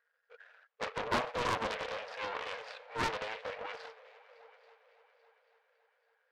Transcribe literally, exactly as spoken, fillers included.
But the one thing I was getting to is more than anything was